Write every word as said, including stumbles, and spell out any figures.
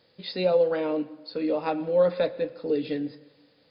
each C L around so you'll have more effective collisions.